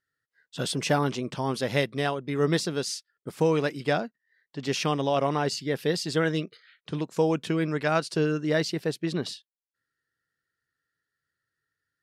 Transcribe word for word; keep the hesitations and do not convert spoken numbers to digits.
So some challenging times ahead. Now, it would be remiss of us, before we let you go, to just shine a light on A C F S. Is there anything to look forward to in regards to the A C F S business?